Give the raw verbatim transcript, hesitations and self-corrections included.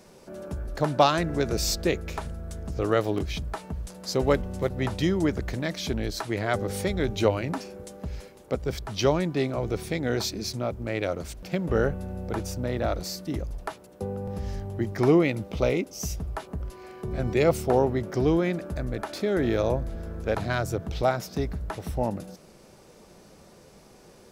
combined with a stick, the revolution. So what, what we do with the connection is we have a finger joint, but the jointing of the fingers is not made out of timber, but it's made out of steel. We glue in plates, and therefore we glue in a material that has a plastic performance.